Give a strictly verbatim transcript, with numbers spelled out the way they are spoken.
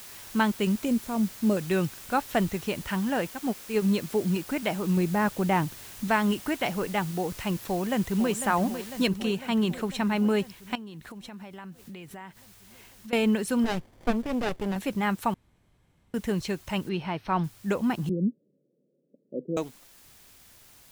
mang tính tiên phong, mở đường, góp phần thực hiện thắng lợi các mục tiêu nhiệm vụ nghị quyết Đại hội mười ba của Đảng và nghị quyết Đại hội Đảng bộ thành phố lần thứ mười sáu, nhiệm kỳ hai nghìn không trăm hai mươi đến hai nghìn không trăm hai mươi lăm đề ra. Về nội dung này, phóng viên Đài Tiếng nói Việt Nam phỏng Thường trực Thành ủy Hải Phòng Đỗ Mạnh Hiến. Thưa ông,